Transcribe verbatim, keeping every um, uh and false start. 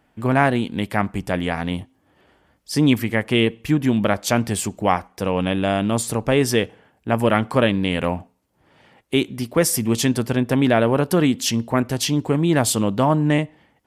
regolari nei campi italiani. Significa che più di un bracciante su quattro nel nostro paese lavora ancora in nero. E di questi duecentotrentamila lavoratori, cinquantacinquemila sono donne